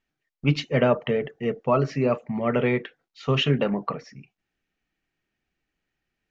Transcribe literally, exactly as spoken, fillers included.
which adopted a policy of moderate social democracy.